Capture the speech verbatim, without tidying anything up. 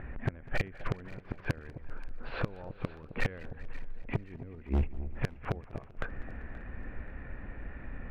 and if haste were necessary, so also were care, ingenuity, and forethought.